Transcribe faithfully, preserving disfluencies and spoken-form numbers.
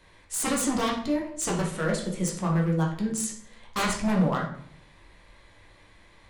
"Citizen Doctor," said the first with his former reluctance, "ask no more.